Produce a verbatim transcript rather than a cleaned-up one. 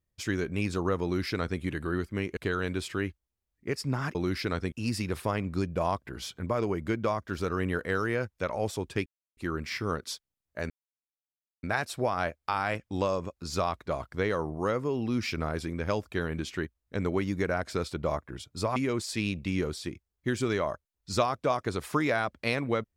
industry that needs a revolution. I think you'd agree with me. Care industry. It's not a revolution. I think easy to find good doctors. And by the way, good doctors that are in your area that also take your insurance. And that's why I love ZocDoc. They are revolutionizing the healthcare industry and the way you get access to doctors. Z O C D O C. Here's who they are. ZocDoc is a free app and website